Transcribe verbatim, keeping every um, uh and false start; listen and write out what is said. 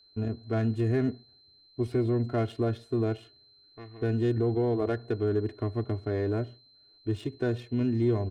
Yani bence hem bu sezon karşılaştılar. Hı hı. Bence logo olarak da böyle bir kafa kafayaylar. Beşiktaş mı Lyon